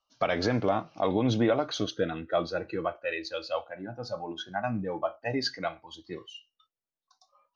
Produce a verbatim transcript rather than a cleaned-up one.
Per exemple, alguns biòlegs sostenen que els arqueobacteris i els eucariotes evolucionaren deu bacteris grampositius.